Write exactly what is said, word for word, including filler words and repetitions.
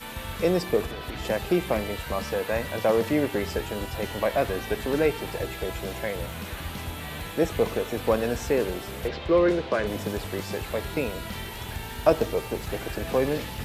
In this booklet we share key findings from our survey and our review of research undertaken by others that are related to education and training. This booklet is one in a series, exploring the findings of this research by theme. Other booklets look at employment,